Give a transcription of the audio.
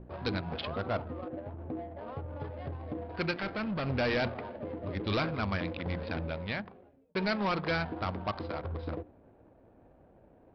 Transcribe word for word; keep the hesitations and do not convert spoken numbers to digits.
dengan masyarakat. Kedekatan Bang Dayat, begitulah nama yang kini disandangnya, dengan warga tampak saat bersama.